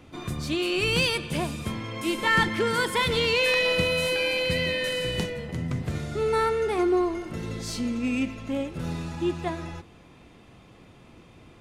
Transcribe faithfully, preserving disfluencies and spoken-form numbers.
知っていたくせに何でも知っていた